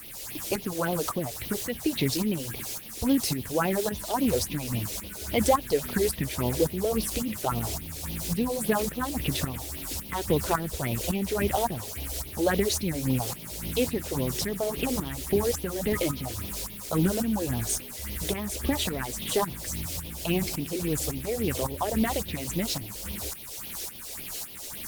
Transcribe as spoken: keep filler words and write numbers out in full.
It's well equipped with the features you need. Bluetooth wireless audio streaming, adaptive cruise control with low speed follow, dual zone climate control, Apple CarPlay, Android Auto, leather steering wheel, intercooled turbo inline four-cylinder engine, aluminum wheels, gas pressurized shocks, and continuously variable automatic transmission.